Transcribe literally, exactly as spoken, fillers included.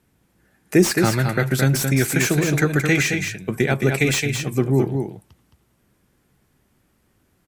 This comment represents the official interpretation of the application of the rule.